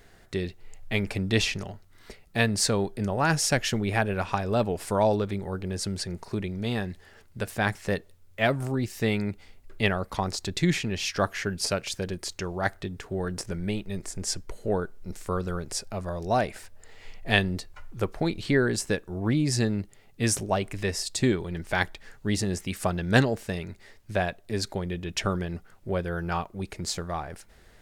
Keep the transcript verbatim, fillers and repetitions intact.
and conditional. And so in the last section, we had at a high level for all living organisms, including man, the fact that everything in our Constitution is structured such that it's directed towards the maintenance and support and furtherance of our life. And the point here is that reason is like this too. And in fact, reason is the fundamental thing that is going to determine whether or not we can survive.